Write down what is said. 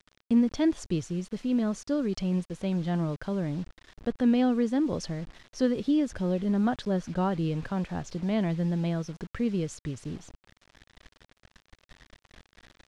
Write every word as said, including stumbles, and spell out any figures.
In the tenth species, the female still retains the same general colouring, but the male resembles her, so that he is coloured in a much less gaudy and contrasted manner than the males of the previous species.